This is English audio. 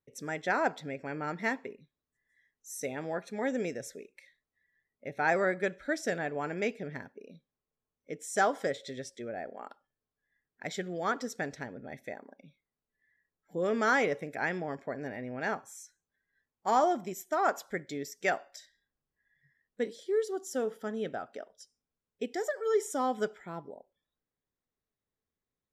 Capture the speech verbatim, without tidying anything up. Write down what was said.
It's my job to make my mom happy. Sam worked more than me this week. If I were a good person, I'd want to make him happy. It's selfish to just do what I want. I should want to spend time with my family. Who am I to think I'm more important than anyone else? All of these thoughts produce guilt. But here's what's so funny about guilt. It doesn't really solve the problem.